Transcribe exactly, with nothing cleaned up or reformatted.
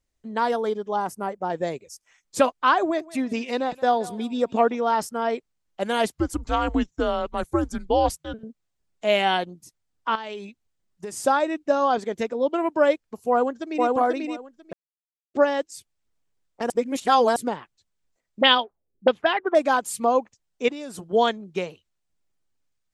annihilated last night by Vegas. So I went to the N F L's media party last night, and then I spent some time with uh, my friends in Boston, and I decided, though, I was going to take a little bit of a break before I went to the media party. The media, I went to the Preds, and a big Michelle was smacked. Now, the fact that they got smoked, it is one game.